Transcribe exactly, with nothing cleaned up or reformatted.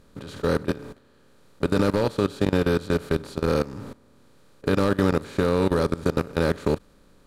described it. But then I've also seen it as if it's um, an argument of show rather than a, an actual